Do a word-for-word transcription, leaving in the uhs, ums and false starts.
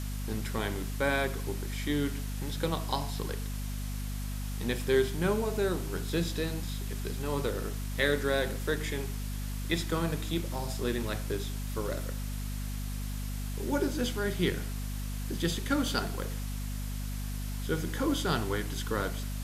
Then try and move back, overshoot, and it's going to oscillate. And if there's no other resistance, if there's no other air drag or friction, it's going to keep oscillating like this forever. But what is this right here? It's just a cosine wave. So if the cosine wave describes